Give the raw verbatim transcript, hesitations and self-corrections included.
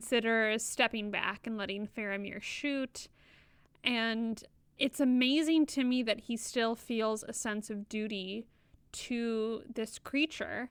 considers stepping back and letting Faramir shoot. And it's amazing to me that he still feels a sense of duty to this creature.